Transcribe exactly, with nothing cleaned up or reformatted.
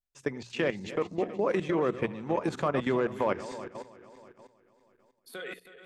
things change. But what, what is your opinion? What is kind of your advice? So